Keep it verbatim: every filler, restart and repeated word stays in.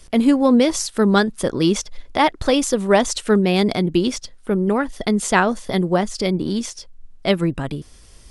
and who will miss, for months at least, that place of rest for man and beast, from north and south and west and east? Everybody.